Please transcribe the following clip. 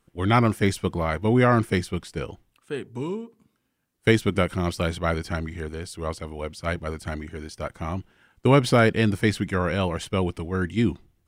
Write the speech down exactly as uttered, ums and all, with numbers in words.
We're not on Facebook Live, but we are on Facebook still. Facebook. Facebook.com slash by the time you hear this. We also have a website, by the time you hear this dot com. The website and the Facebook U R L are spelled with the word you.